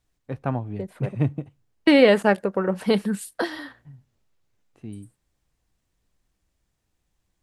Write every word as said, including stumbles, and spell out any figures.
estamos bien. Qué suerte. Sí, exacto, por lo menos. Sí.